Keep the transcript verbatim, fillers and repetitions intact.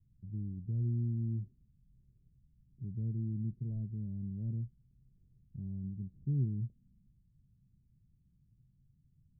the dirty, the dirty neutralizer and water. And you can see